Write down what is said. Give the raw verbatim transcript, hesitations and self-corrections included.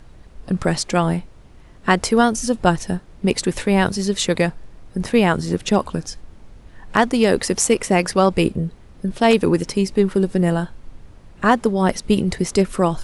and press dry. Add two ounces of butter mixed with three ounces of sugar and three ounces of chocolate. Add the yolks of six eggs well beaten and flavour with a teaspoonful of vanilla. Add the whites beaten to a stiff froth